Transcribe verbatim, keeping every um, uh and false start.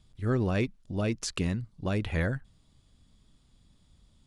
You're light, light skin, light hair.